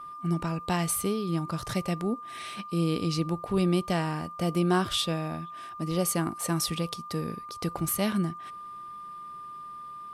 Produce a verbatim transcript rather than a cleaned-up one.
On n'en parle pas assez, il est encore très tabou. Et, et j'ai beaucoup aimé ta, ta démarche. Euh, bah déjà, c'est un, c'est un sujet qui te, qui te concerne.